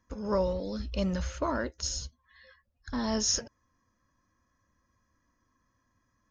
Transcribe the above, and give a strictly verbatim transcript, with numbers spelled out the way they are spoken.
role in the farts as